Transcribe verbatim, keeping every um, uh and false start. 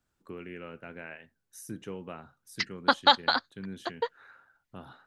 隔离了大概四周吧，四周的时间，真的是啊，